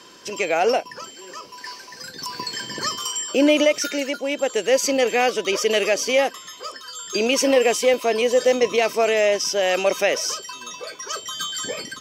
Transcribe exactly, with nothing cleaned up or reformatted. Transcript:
Και γάλα. Είναι η λέξη κλειδί που είπατε, δεν συνεργάζονται. Η συνεργασία, η μη συνεργασία εμφανίζεται με διάφορες μορφές.